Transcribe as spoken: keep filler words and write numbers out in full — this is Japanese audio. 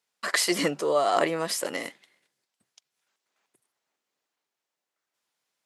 アクシデントはありましたね。